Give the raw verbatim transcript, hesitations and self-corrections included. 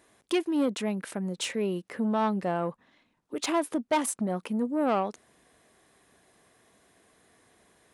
Give me a drink from the tree, Kumongo, which has the best milk in the world."